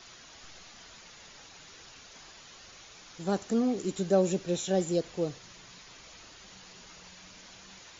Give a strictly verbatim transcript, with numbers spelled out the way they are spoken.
воткнул и туда уже пришь розетку